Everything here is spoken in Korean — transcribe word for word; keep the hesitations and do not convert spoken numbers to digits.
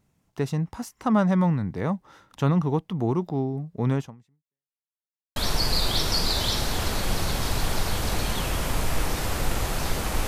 대신 파스타만 해먹는데요. 저는 그것도 모르고 오늘 점심